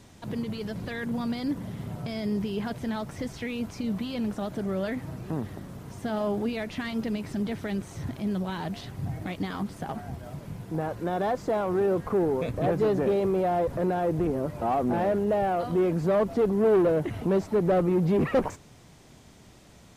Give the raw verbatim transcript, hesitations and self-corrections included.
Happened to be the third woman in the Hudson Elks history to be an exalted ruler. Hmm. So we are trying to make some difference in the lodge right now. So now, now that sounds real cool. That just gave me I, an idea. Oh, I am now oh. the exalted ruler, Mister W G X.